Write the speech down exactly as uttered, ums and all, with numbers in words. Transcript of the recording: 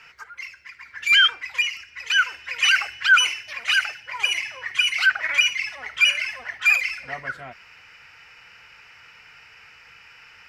Double shot.